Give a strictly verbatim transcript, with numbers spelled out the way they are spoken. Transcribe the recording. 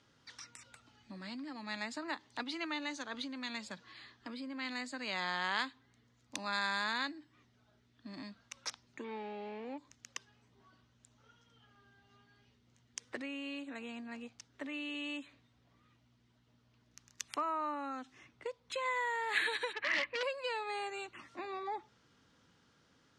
Mau main nggak? Mau main laser nggak? Abis ini main laser, abis ini main laser, abis ini main laser ya. One, mm-mm. two, three, lagi yang ini lagi, three, four, good job, good job, Mary. Mm.